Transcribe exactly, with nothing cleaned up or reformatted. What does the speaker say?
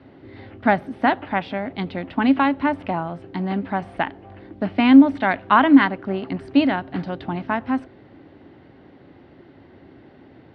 Press set pressure, enter twenty-five pascals, and then press set. The fan will start automatically and speed up until twenty-five pascals.